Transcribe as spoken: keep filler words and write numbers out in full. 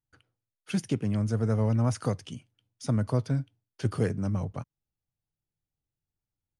Wszystkie pieniądze wydawała na maskotki. Same koty, tylko jedna małpa.